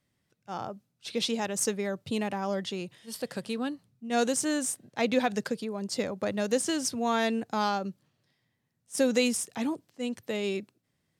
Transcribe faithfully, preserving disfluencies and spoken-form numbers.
uh, because she had a severe peanut allergy. Is this the cookie one? No, this is, I do have the cookie one too, but no, this is one, um, so they, I don't think they